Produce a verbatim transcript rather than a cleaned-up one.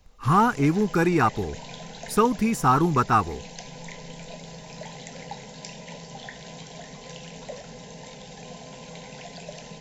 હા, એવું કરી આપો. સૌથી સારું બતાવો.